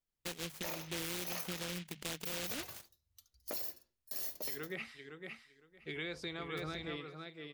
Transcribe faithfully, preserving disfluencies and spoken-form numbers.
resolver cero veinticuatro horas. Yo creo que, yo creo que, yo creo que, yo creo que soy una persona que, una persona que